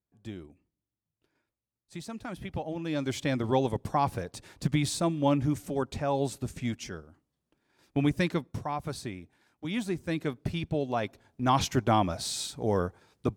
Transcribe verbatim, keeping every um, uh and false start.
do. See, sometimes people only understand the role of a prophet to be someone who foretells the future. When we think of prophecy, we usually think of people like Nostradamus or the